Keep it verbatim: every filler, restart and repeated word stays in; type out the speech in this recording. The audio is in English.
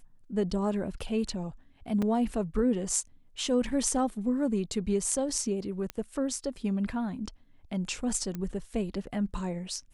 the daughter of Cato and wife of Brutus, showed herself worthy to be associated with the first of humankind and trusted with the fate of empires.